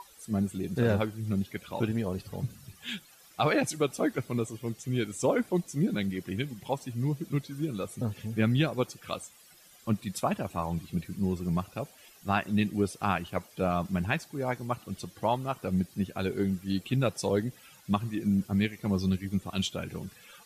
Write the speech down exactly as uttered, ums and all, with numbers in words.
meines Lebens. Ja. Da habe ich mich noch nicht getraut. Würde ich mich auch nicht trauen. Aber er ist überzeugt davon, dass es funktioniert. Es soll funktionieren angeblich. Ne? Du brauchst dich nur hypnotisieren lassen. Okay. Wäre mir aber zu krass. Und die zweite Erfahrung, die ich mit Hypnose gemacht habe, war in den U S A. Ich habe da mein Highschool-Jahr gemacht und zur Prom-Nacht, damit nicht alle irgendwie Kinder zeugen, machen die in Amerika mal so eine riesen Veranstaltung.